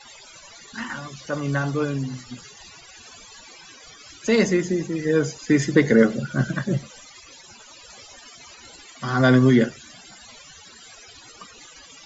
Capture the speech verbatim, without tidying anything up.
Ah, está minando en... Sí, sí, sí, sí, es, sí, sí te creo. Ah, dale, muy bien.